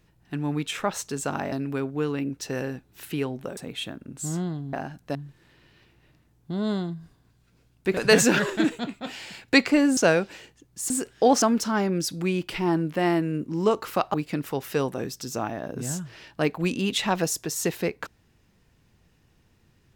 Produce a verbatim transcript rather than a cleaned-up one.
And when we trust desire and we're willing to feel those sensations, mm. yeah, then mm. because there's because so, or sometimes we can then look for we can fulfill those desires. Yeah. Like we each have a specific